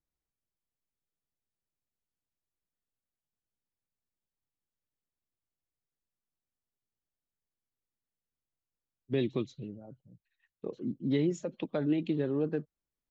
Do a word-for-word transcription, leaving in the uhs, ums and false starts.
बिल्कुल सही बात है। तो यही सब तो करने की जरूरत है।